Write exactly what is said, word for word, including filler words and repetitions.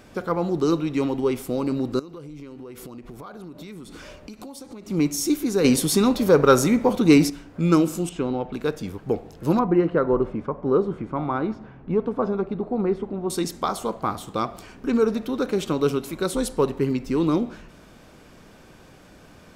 Você acaba mudando o idioma do iPhone, mudando a região do iPhone por vários motivos e, consequentemente, se fizer isso, se não tiver Brasil e português, não funciona o aplicativo. Bom, vamos abrir aqui agora o FIFA Plus, o FIFA Mais, e eu estou fazendo aqui do começo com vocês passo a passo, tá? Primeiro de tudo, a questão das notificações, pode permitir ou não.